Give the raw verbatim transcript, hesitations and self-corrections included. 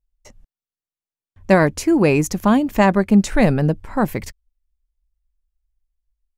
There are two ways to find fabric and trim in the perfect